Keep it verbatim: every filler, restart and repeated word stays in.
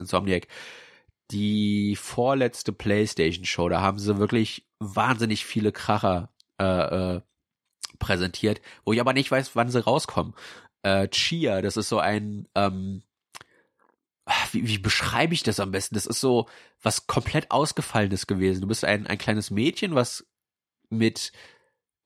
Insomniac, die vorletzte PlayStation-Show, da haben sie wirklich wahnsinnig viele Kracher äh, äh, präsentiert, wo ich aber nicht weiß, wann sie rauskommen. Äh, Chia, das ist so ein, ähm, wie, wie beschreibe ich das am besten? Das ist so was komplett Ausgefallenes gewesen. Du bist ein, ein kleines Mädchen, was mit